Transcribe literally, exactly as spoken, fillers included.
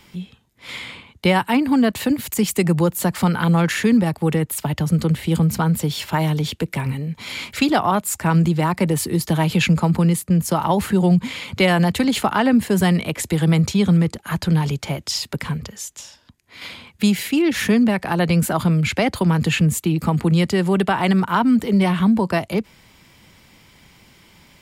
Der hundertfünfzigste Geburtstag von Arnold Schönberg wurde zweitausendvierundzwanzig feierlich begangen. Vielerorts kamen die Werke des österreichischen Komponisten zur Aufführung, der natürlich vor allem für sein Experimentieren mit Atonalität bekannt ist. Wie viel Schönberg allerdings auch im spätromantischen Stil komponierte, wurde bei einem Abend in der Hamburger Elb